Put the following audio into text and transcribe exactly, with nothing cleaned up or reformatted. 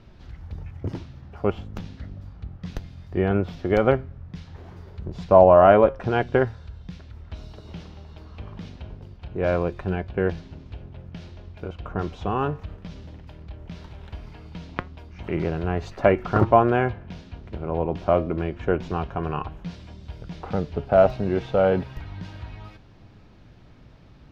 twist the ends together, install our eyelet connector. The eyelet connector just crimps on. So you get a nice tight crimp on there. Give it a little tug to make sure it's not coming off. Crimp the passenger side